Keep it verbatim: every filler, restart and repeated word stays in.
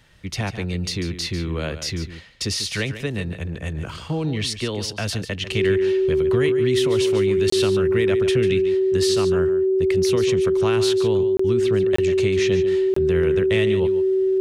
you're tapping into to uh, to to strengthen and, and, and hone your skills as an educator. We have a great resource for you this summer, a great opportunity this summer, the Consortium for Classical Lutheran Education, and their, their annual